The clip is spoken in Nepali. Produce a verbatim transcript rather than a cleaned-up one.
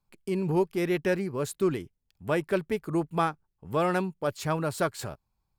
इन्भोकेरेटरी वस्तुले वैकल्पिक रूपमा वर्णम पछ्याउन सक्छ।